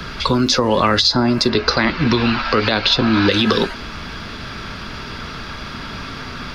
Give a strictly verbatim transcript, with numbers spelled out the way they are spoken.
Control are signed to the Clank Boom production label.